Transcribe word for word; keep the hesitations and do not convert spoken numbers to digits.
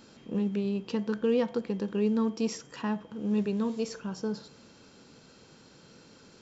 maybe category after category know this kind maybe know this classes